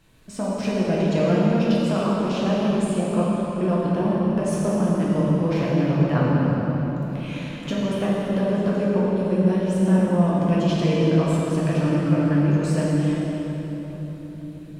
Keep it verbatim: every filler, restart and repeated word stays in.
Są przerywali działalność, co określane jest jako lockdown bez formalnego ogłoszenia lockdownu. W ciągu ostatnich dobrych w Dobie Południowej Mali zmarło dwadzieścia jeden osób zakażonych koronawirusem.